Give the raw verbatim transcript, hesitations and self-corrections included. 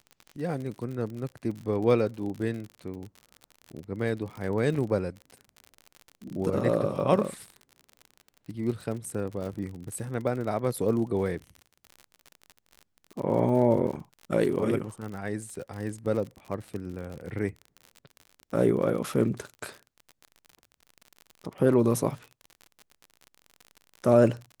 يعني كنا بنكتب ولد وبنت و... وجماد وحيوان وبلد، ونكتب ده حرف يجيب الخمسة بقى فيهم، بس احنا بقى نلعبها سؤال وجواب. اه ايوه اقول لك ايوه مثلا عايز عايز بلد بحرف ال- الر. ايوه ايوه فهمتك. طب حلو ده يا صاحبي. تعالى.